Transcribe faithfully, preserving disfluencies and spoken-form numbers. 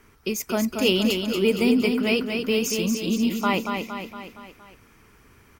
is contained within the Great Basin Unified